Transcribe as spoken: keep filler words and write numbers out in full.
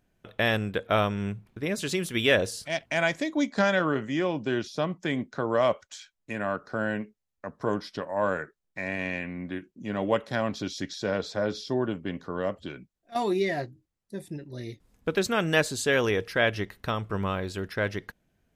And um, the answer seems to be yes. And, and I think we kind of revealed there's something corrupt in our current approach to art. And, you know, what counts as success has sort of been corrupted. Oh, yeah, definitely. But there's not necessarily a tragic compromise or tragic